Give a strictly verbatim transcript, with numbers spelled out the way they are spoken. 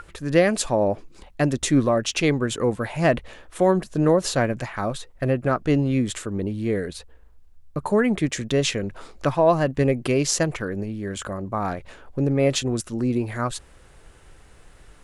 to the dance hall, and the two large chambers overhead formed the north side of the house and had not been used for many years. According to tradition, the hall had been a gay center in the years gone by, when the mansion was the leading house